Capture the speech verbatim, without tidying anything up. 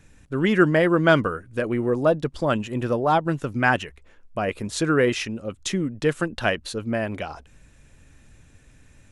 The reader may remember that we were led to plunge into the labyrinth of magic by a consideration of two different types of man-god.